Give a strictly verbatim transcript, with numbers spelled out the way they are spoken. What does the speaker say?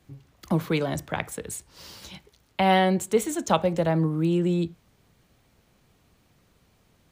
or freelance praxis. And this is a topic that I'm really